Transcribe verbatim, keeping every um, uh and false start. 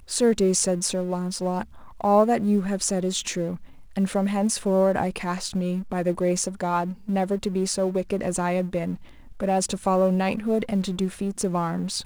"Certes," said Sir Launcelot, "all that you have said is true, and from henceforward I cast me, by the grace of God, never to be so wicked as I have been, but as to follow knighthood and to do feats of arms."